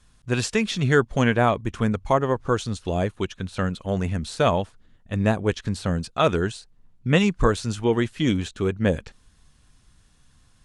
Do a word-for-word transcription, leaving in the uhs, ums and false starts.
The distinction here pointed out between the part of a person's life which concerns only himself and that which concerns others, many persons will refuse to admit.